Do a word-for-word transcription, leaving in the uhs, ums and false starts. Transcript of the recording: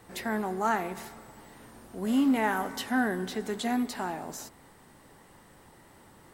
eternal life, we now turn to the Gentiles.